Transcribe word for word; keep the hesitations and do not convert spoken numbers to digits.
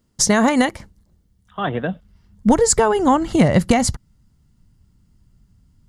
Now, hey, Nick. Hi, Heather. What is going on here? If gas